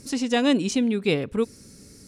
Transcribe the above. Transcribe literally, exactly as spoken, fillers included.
시장은 이십육 일 브룩